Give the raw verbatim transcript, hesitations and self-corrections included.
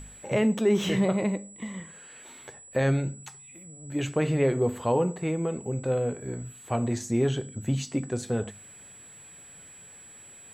Endlich. ähm, wir sprechen ja über Frauenthemen und da äh, fand ich sehr wichtig, dass wir natürlich